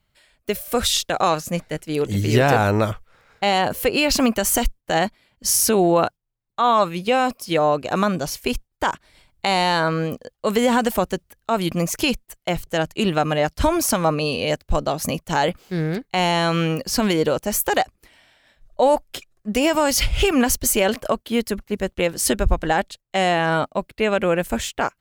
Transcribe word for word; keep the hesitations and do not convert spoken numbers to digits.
det första avsnittet vi gjorde på Gärna. YouTube. Eh, för er som inte har sett det så avgöt jag Amandas fitta. Eh, och vi hade fått ett avgjutningskit efter att Ylva Maria Thomsson var med i ett poddavsnitt här mm. eh, som vi då testade. Och det var ju så himla speciellt och YouTube-klippet blev superpopulärt eh, och det var då det första.